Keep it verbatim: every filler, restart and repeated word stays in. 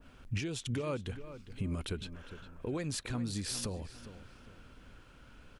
"Just God," he muttered. "Whence comes this thought?"